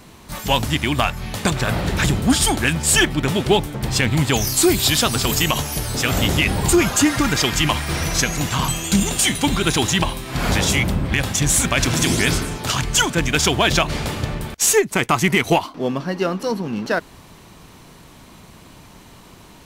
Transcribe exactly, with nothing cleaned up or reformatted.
网页浏览，当然还有无数人羡慕的目光。想拥有最时尚的手机吗？想体验最尖端的手机吗？想送它独具风格的手机吗？只需两千四百九十九元，它就在你的手腕上。现在打进电话，我们还将赠送您价。